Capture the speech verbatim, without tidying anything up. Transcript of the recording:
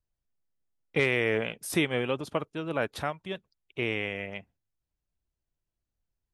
Eh, sí, me vi los dos partidos de la Champions. Eh,